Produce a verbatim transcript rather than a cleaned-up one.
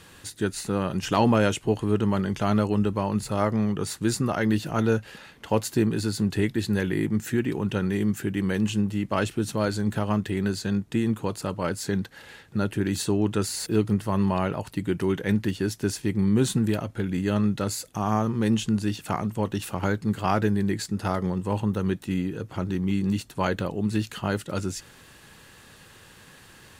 Das ist jetzt ein Schlaumeier-Spruch, würde man in kleiner Runde bei uns sagen. Das wissen eigentlich alle. Trotzdem ist es im täglichen Erleben für die Unternehmen, für die Menschen, die beispielsweise in Quarantäne sind, die in Kurzarbeit sind, natürlich so, dass irgendwann mal auch die Geduld endlich ist. Deswegen müssen wir appellieren, dass A, Menschen sich verantwortlich verhalten, gerade in den nächsten Tagen und Wochen, damit die Pandemie nicht weiter um sich greift, als es